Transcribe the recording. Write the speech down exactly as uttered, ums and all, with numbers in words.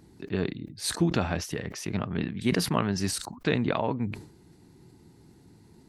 äh, Scooter heißt die Ex, ja genau. Jedes Mal, wenn sie Scooter in die Augen